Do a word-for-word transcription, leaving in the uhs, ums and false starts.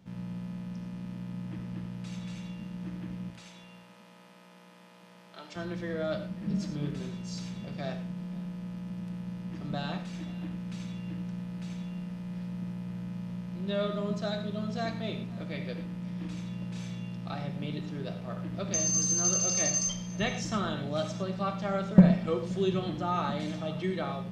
I'm trying to figure out its movements. Okay. Come back. No, don't attack me, don't attack me. Okay, good. I have made it through that part. Okay, there's another. Okay. Next time, let's play Clock Tower three. I hopefully don't die, and if I do die, I'll